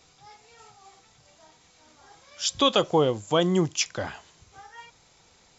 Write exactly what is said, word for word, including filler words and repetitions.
что такое вонючка